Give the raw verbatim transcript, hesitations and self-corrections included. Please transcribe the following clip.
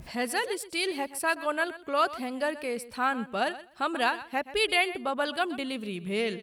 Hazel steel hexagonal cloth hanger के स्थान पर हमरा हैप्पीडेंट बबल गम डिलीवरी भेल।